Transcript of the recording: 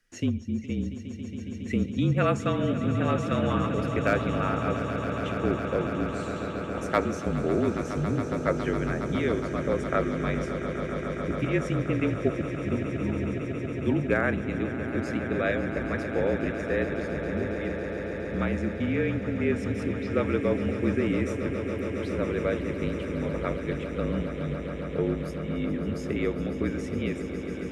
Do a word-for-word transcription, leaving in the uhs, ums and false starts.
Sim, sim, sim, sim, sim. E em relação, em relação à hospedagem lá, as, tipo, os, as casas são boas, assim, são casas de alvenaria, ou são aquelas casas mais... Eu queria, assim, entender um pouco do, do lugar, entendeu? Porque eu sei que lá é um lugar mais pobre, etcétera, assim, mas eu queria entender, assim, se eu precisava levar alguma coisa extra, eu precisava levar, de repente, uma barraca de campo, ou se, não sei, alguma coisa assim extra.